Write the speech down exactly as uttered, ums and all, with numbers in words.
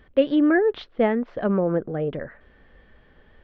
They emerged thence a moment later.